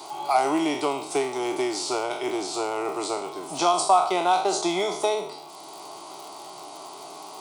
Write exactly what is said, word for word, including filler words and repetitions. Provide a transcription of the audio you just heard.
I really don't think it is uh, it is uh, representative. John Spacchianakis, do you think